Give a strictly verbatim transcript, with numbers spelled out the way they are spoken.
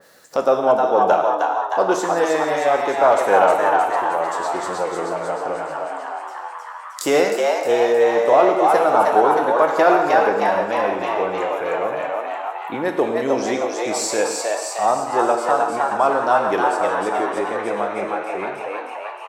Θα τα δούμε θα από κοντά. Πάντως είναι αρκετά αυστηρά το φεστιβάλ σε σχέση με τα προηγούμενα χρόνια. Και ε, το άλλο που ήθελα να πω είναι ότι υπάρχει άλλη μια νέα ελληνικό ενδιαφέρον. Είναι το music της Άντζελα, μάλλον Άγγελα, γιατί είναι Γερμανία.